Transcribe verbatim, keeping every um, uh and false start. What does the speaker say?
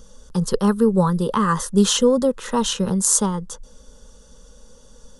And to everyone they asked, they showed their treasure and said,